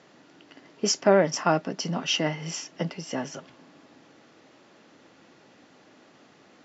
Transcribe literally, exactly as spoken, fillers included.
His parents, however, did not share his enthusiasm.